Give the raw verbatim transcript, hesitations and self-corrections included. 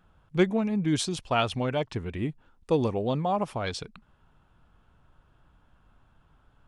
Big one induces plasmoid activity, the little one modifies it.